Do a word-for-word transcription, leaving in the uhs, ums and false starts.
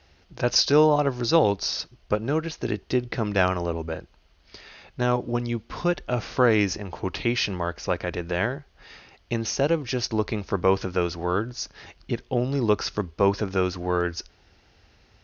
That's still a lot of results, but notice that it did come down a little bit. Now, when you put a phrase in quotation marks like I did there, instead of just looking for both of those words, it only looks for both of those words